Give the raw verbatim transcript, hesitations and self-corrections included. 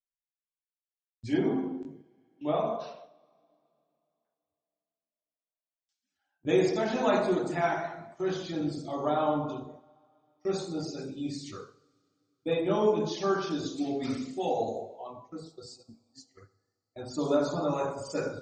do? Well, they especially like to attack Christians around Christmas and Easter. They know the churches will be full on Christmas and Easter. And so that's when I like to set the